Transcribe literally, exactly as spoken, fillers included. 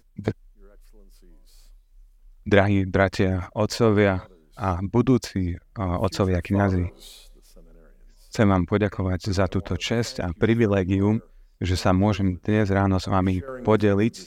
Drahí bratia, otcovia a budúci otcovia kňazi, chcem vám poďakovať za túto česť a privilégium, že sa môžem dnes ráno s vami podeliť